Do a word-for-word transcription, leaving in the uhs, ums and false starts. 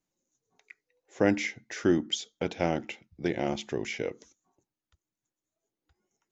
French troops attacked the astroship.